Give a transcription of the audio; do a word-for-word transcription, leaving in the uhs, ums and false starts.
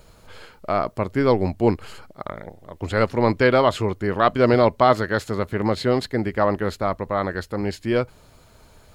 a partir d'algun punt. El Consell de Formentera va sortir ràpidament al pas aquestes afirmacions que indicaven que s'estava preparant aquesta amnistia.